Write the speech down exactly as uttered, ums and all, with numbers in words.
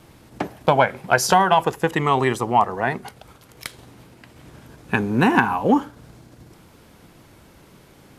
But wait, I started off with fifty milliliters of water, right? And now,